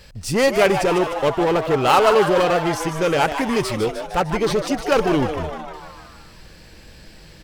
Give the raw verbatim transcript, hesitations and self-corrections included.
যে গাড়ি চালক অটোওয়ালাকে লাল আলো জ্বলার আগে সিগন্যালে আটকে দিয়েছিল তার দিকে সে চিৎকার করে উঠল।